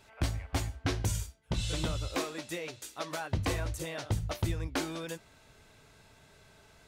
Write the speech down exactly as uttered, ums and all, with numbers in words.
Another early day, I'm riding downtown, I'm feeling good and